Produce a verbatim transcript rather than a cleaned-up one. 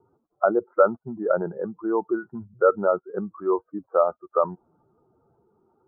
Alle Pflanzen, die einen Embryo bilden, werden als Embryophyta zusammengesetzt.